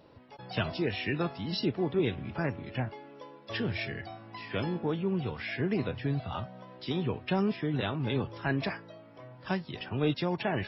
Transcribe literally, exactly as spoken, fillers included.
蒋介石的嫡系部队屡败屡战。这时，全国拥有实力的军阀仅有张学良没有参战，他也成为交战